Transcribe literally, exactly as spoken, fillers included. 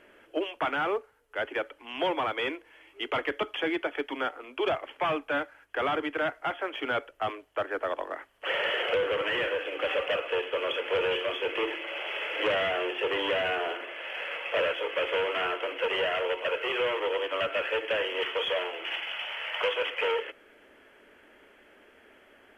un penal que ha tirat molt malament i perquè tot seguit ha fet una dura falta que l'àrbitre ha sancionat amb targeta groga. Pero Cornellà es un caso aparte, esto no se puede consentir. Ya en Sevilla para eso pasó una tontería, algo parecido, luego vino la tarjeta y esto son cosas que...